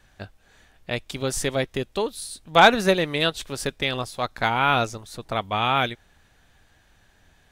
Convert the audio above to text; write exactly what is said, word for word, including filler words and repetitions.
É que você vai ter todos, vários elementos que você tem na sua casa, no seu trabalho.